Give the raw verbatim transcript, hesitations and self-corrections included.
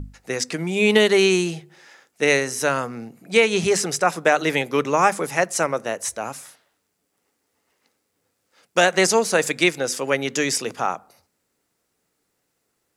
There's community. There's, um, yeah, you hear some stuff about living a good life. We've had some of that stuff. But there's also forgiveness for when you do slip up.